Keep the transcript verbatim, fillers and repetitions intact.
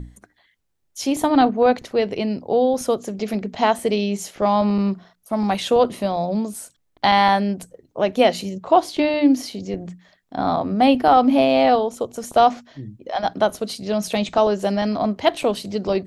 she's someone I've worked with in all sorts of different capacities from from my short films. And like, yeah, she did costumes, she did um, makeup, hair, all sorts of stuff. Mm. And that's what she did on Strange Colors. And then on Petrol, she did like